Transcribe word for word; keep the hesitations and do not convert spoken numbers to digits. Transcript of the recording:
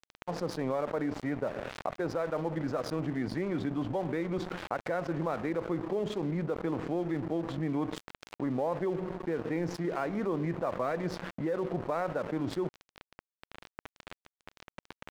Nossa Senhora Aparecida. Apesar da mobilização de vizinhos e dos bombeiros, a casa de madeira foi consumida pelo fogo em poucos minutos. O imóvel pertence a Ironi Tavares e era ocupada pelo seu